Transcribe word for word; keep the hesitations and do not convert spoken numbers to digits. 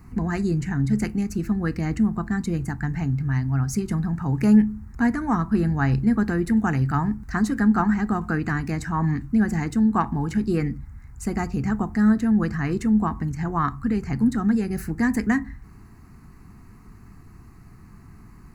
冇喺現場出席呢一次峰會嘅中國國家主席習近平同埋俄羅斯總統普京。拜登話佢認為呢個對中國嚟講，坦率咁講係一個巨大嘅錯誤，呢個就係中國冇出現。世界其他國家將會睇中國，並且話佢哋提供咗乜嘢嘅附加值呢？